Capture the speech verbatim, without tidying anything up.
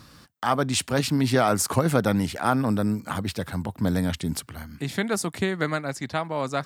Aber die sprechen mich ja als Käufer dann nicht an und dann habe ich da keinen Bock mehr, länger stehen zu bleiben. Ich finde das okay, wenn man als Gitarrenbauer sagt,